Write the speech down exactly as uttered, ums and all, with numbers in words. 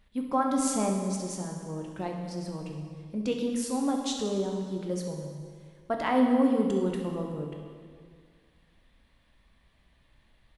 You condescend, Mister Sanford, cried Missus Horton, in taking so much to a young heedless woman. But I know you do it for her good.